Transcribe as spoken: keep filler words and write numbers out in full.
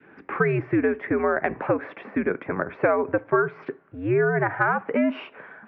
pre-pseudotumor and post-pseudotumor. So the first year and a half-ish,